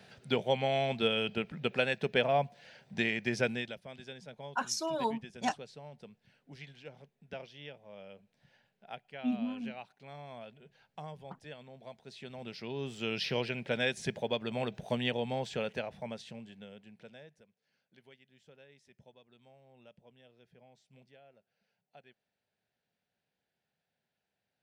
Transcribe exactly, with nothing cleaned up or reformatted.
de romans de, de, de planète opéra des, des années, de la fin des années cinquante, ou début des années ja. soixante, où Gilles Dargir, euh, aka mm-hmm. Gérard Klein, a inventé un nombre impressionnant de choses. Chirurgienne planète, c'est probablement le premier roman sur la terraformation d'une, d'une planète. Les Voyelles du Soleil, c'est probablement la première référence mondiale à des...